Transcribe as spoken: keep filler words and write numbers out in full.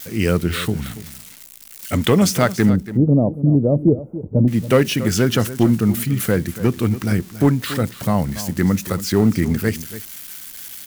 Erde schonen. Am Donnerstag demonstrieren auch viele dafür, damit die deutsche Gesellschaft bunt und vielfältig wird und bleibt. Bunt statt braun ist die Demonstration gegen Recht.